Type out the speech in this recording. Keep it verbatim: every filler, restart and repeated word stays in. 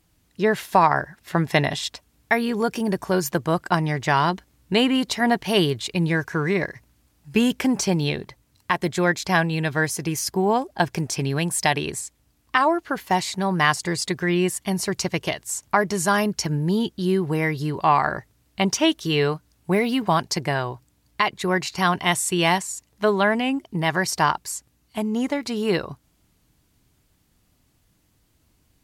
You're far from finished. Are you looking to close the book on your job? Maybe turn a page in your career? Be continued at the Georgetown University School of Continuing Studies. Our professional master's degrees and certificates are designed to meet you where you are and take you where you want to go. At Georgetown S C S, the learning never stops, and neither do you.